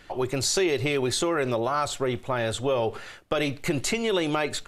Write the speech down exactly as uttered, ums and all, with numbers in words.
We can see it here. We saw it in the last replay as well. But he continually makes